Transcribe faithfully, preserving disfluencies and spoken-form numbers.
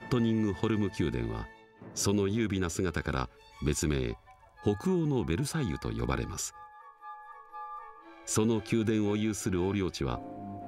ットニングホルム宮殿はその優美な姿から別名北欧のベルサイユと呼ばれます。その宮殿を有する王領地は